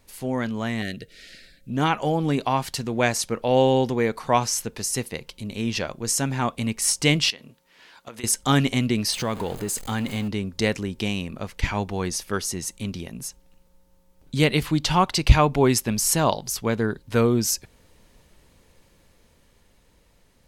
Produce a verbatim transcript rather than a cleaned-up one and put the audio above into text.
foreign land, not only off to the west, but all the way across the Pacific in Asia, was somehow an extension of this unending struggle, this unending deadly game of cowboys versus Indians. Yet if we talk to cowboys themselves, whether those